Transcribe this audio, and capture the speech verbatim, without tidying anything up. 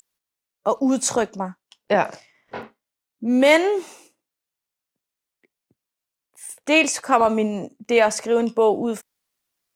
at udtrykke mig. Ja. Men dels kommer min, det at skrive en bog ud